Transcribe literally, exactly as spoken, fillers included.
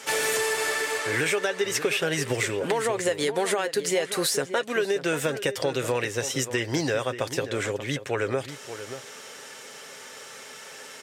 Le journal d'Élise Cochin-Lys, bonjour. Bonjour Xavier, bonjour à toutes et à tous. Un boulonnet de vingt-quatre ans devant les assises des mineurs à partir d'aujourd'hui pour le meurtre